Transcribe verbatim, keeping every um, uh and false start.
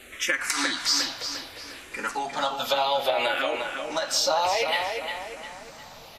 Check for leaks. Gonna open up the valve on the outlet side.